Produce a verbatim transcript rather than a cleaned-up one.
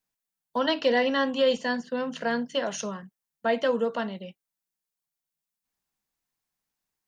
Honek eragin handia izan zuen Frantzia osoan, baita Europan ere.